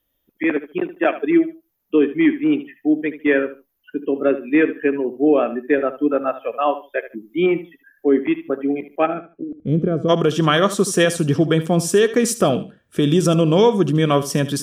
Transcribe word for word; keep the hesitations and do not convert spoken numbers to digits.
quinze de abril de dois mil e vinte, Rubem, que é escritor brasileiro que renovou a literatura nacional do século vinte, foi vítima de um infarto. Entre as obras de maior sucesso de Rubem Fonseca estão Feliz Ano Novo, de mil novecentos e